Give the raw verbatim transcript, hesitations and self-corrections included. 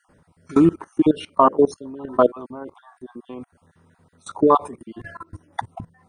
Luke fish are also known by the Americans in the name squatiki.